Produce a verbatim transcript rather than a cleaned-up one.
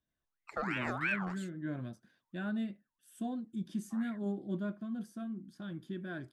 Kullananlar görür görmez. Yani son ikisine o odaklanırsam sanki belki